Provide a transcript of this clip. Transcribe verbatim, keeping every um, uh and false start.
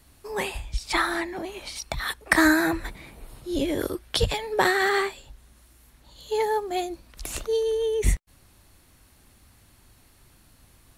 Wish on wish dot com. You can buy human teeth.